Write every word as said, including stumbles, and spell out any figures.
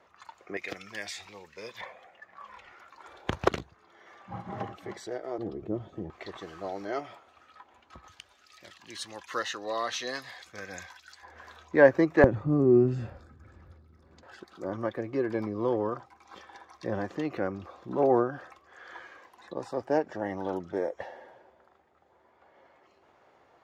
making a mess a little bit. Fix that. Oh, there we go. I think I'm catching it all now. Have to do some more pressure wash in, but uh, yeah, I think that hose, I'm not going to get it any lower, and I think I'm lower, so let's let that drain a little bit.